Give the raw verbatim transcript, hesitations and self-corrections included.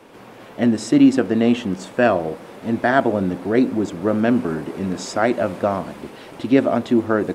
And the cities of the nations fell, and Babylon the great was remembered in the sight of God, to give unto her the